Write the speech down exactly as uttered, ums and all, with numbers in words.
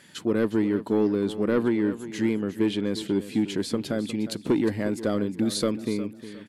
Whatever your goal is, whatever your dream or vision is for the future, sometimes you need to put your hands down and do something